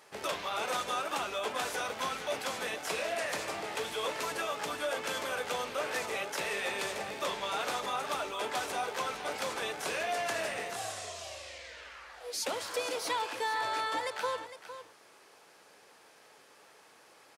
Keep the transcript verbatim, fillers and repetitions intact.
তোমার আমার ভালোবাসার গল্প জমেছে, পুজো পুজো পুজোয় প্রেমের গন্ধ লেগেছে। তোমার আমার ভালোবাসার গল্প জমেছে। ষষ্ঠীর সকাল খুব